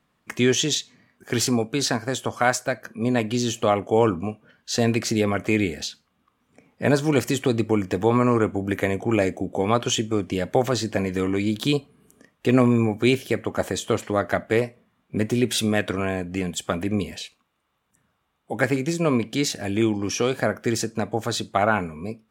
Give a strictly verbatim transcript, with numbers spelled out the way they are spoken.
δικτύωσης χρησιμοποίησαν χθες το hashtag «Μην αγγίζεις το αλκοόλ μου» σε ένδειξη διαμαρτυρίας. Ένας βουλευτής του αντιπολιτευόμενου Ρεπουμπλικανικού Λαϊκού Κόμματος είπε ότι η απόφαση ήταν ιδεολογική και νομιμοποιήθηκε από το καθεστώς του ΑΚΠ με τη λήψη μέτρων εναντίον της πανδημίας. Ο καθηγητής νομικής Αλίου Λουσόη χαρακτήρισε την απόφαση παράνομη